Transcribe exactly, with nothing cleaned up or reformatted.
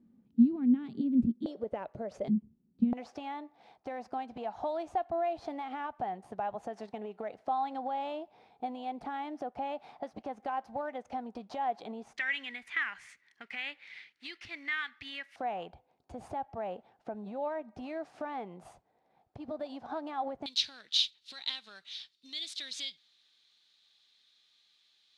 You are not even to eat with that person. Do you understand? There is going to be a holy separation that happens. The Bible says there's going to be a great falling away in the end times, okay? That's because God's word is coming to judge, and he's starting in his house, okay? You cannot be afraid to separate from your dear friends, people that you've hung out with in church forever, ministers that